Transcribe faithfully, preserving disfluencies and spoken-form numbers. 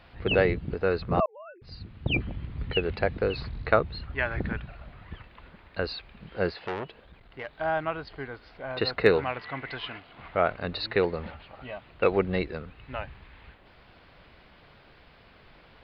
Would they, with those moths, could attack those cubs? Yeah, they could. As as food? Yeah, uh, not as food, as uh, just kill. Not as competition. Right, and just kill them. Yeah. But wouldn't eat them. No.